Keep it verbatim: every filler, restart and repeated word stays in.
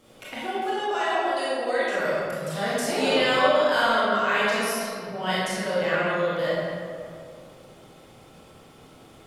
I don't wanna buy a whole new wardrobe, I you do. know? Um, I just want to go down a little bit.